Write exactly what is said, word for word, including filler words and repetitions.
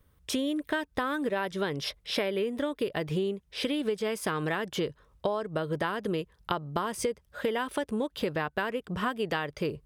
चीन का तांग राजवंश शैलेंद्रों के अधीन श्रीविजय साम्राज्य और बग़दाद में अब्बासिद ख़िलाफ़त मुख्य व्यापारिक भागीदार थे।